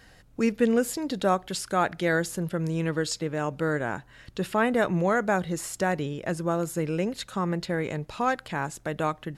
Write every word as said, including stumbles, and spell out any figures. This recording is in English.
We've been listening to Doctor Scott Garrison from the University of Alberta. To find out more about his study, as well as a linked commentary and podcast by Doctor